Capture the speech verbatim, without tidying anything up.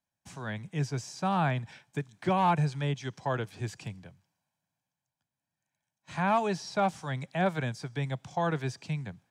suffering is a sign that God has made you a part of his kingdom. How is suffering evidence of being a part of his kingdom?